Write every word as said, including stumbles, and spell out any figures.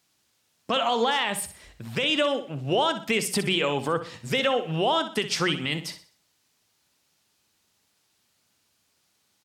But alas, they don't want this to be over. They don't want the treatment.